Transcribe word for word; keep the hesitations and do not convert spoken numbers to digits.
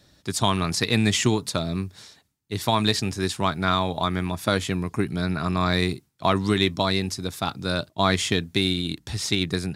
the timeline. So in the short term, if I'm listening to this right now, I'm in my first year in recruitment, and I I really buy into the fact that I should be perceived as an